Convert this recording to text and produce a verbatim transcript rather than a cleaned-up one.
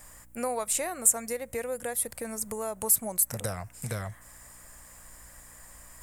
Ну, вообще, на самом деле, первая игра все-таки у нас была Boss Monster. Да, да.